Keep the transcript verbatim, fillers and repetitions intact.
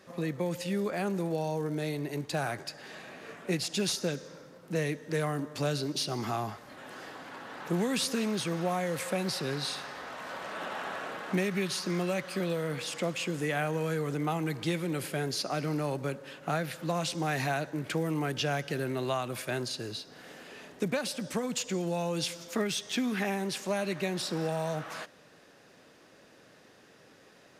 Both you and the wall remain intact. It's just that they, they aren't pleasant somehow. The worst things are wire fences. Maybe it's the molecular structure of the alloy or the amount of given of fence, I don't know, but I've lost my hat and torn my jacket in a lot of fences. The best approach to a wall is first two hands flat against the wall,